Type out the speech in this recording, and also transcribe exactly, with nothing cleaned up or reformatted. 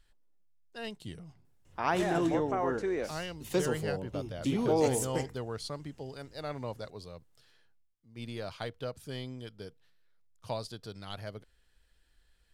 Thank you. I yeah, know more your power words. To you. I am Fizzle very happy about that. Do because you I know there were some people, and, and I don't know if that was a media hyped up thing that caused it to not have a.